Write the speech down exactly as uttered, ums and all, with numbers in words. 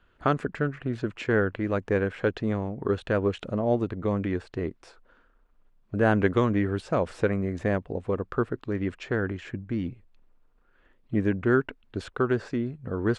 Confraternities of charity like that of Châtillon were established on all the de Gondi estates, Madame de Gondi herself setting the example of what a perfect lady of charity should be. Neither dirt, discourtesy, nor risk